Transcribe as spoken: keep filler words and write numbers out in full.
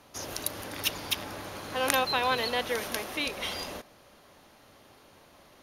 I don't know if I want to nudge her with my feet.